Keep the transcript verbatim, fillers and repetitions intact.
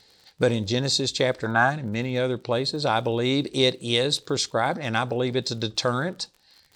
But in Genesis chapter nine and many other places, I believe it is prescribed, and I believe it's a deterrent